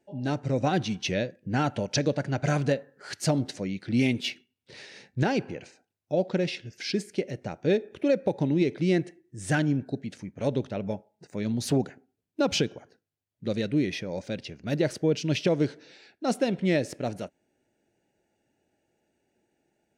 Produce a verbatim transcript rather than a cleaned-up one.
naprowadzi cię na to, czego tak naprawdę chcą twoi klienci. Najpierw określ wszystkie etapy, które pokonuje klient, zanim kupi twój produkt albo twoją usługę. Na przykład dowiaduje się o ofercie w mediach społecznościowych, następnie sprawdza